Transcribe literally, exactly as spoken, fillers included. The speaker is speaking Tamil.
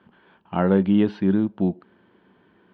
அழகிய சிறு பூ